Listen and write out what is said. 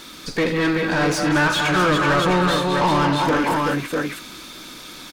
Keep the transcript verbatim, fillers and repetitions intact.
Participate him as Master of Rebels on thirty thirty.